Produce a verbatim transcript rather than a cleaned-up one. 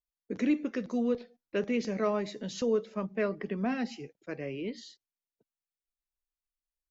Begryp ik it goed dat dizze reis in soart fan pelgrimaazje foar dy is?